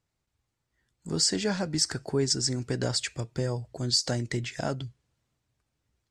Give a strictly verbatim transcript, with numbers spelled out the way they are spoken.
Você já rabisca coisas em um pedaço de papel quando está entediado?